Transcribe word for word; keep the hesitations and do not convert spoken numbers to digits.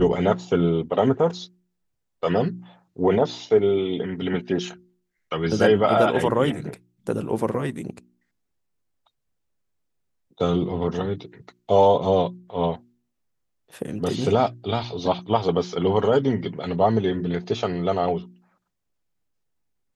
يبقى نفس البارامترز، تمام، ونفس الامبلمنتيشن. طب ده ده ازاي ده ده بقى الاوفر رايدنج هي ده ده الاوفر رايدنج ده الاوفر رايدنج؟ اه اه اه بس فهمتني؟ لا، لحظه لحظه، بس الاوفر رايدنج انا بعمل الامبلمنتيشن اللي انا عاوزه.